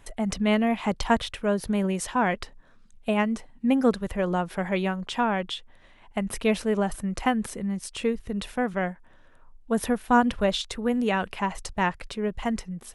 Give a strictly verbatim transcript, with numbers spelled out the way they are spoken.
and manner had touched Rose Maylie's heart, and, mingled with her love for her young charge, and scarcely less intense in its truth and fervour, was her fond wish to win the outcast back to repentance